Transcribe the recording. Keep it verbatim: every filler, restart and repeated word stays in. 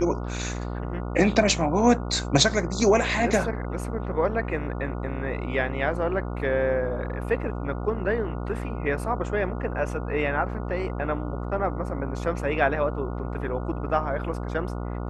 انت مش موجود، مشاكلك دي ولا لسه حاجه. لسه كنت بقول لك ان ان ان يعني عايز اقول لك آه، فكره ان الكون ده ينطفي هي صعبه شويه. ممكن أسد يعني عارف انت ايه، انا مقتنع مثلا بان الشمس هيجي عليها وقت وتنطفي، لو الوقود بتاعها هيخلص كشمس